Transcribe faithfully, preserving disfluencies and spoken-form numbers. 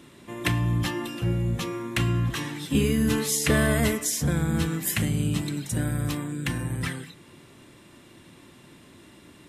You said something dumb.